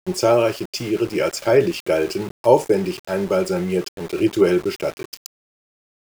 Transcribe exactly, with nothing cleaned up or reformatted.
und zahlreiche Tiere, die als heilig galten, aufwendig einbalsamiert und rituell bestattet.